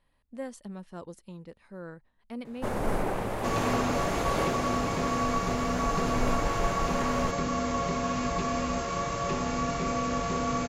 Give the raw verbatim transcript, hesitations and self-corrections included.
This, Emma felt, was aimed at her, and it made her